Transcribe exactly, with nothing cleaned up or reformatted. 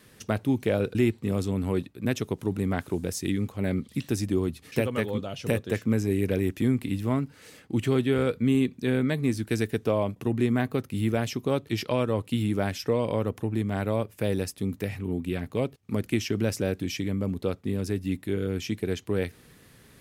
Már túl kell lépni azon, hogy ne csak a problémákról beszéljünk, hanem itt az idő, hogy tettek, tettek mezejére lépjünk, így van. Úgyhogy mi megnézzük ezeket a problémákat, kihívásokat, és arra a kihívásra, arra a problémára fejlesztünk technológiákat. Majd később lesz lehetőségem bemutatni az egyik sikeres projekt